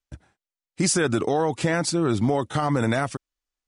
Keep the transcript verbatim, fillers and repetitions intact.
He said that oral cancer is more common in Africa.